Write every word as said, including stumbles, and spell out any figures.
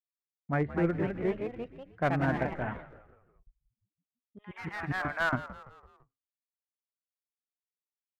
Mysuru district, Karnataka.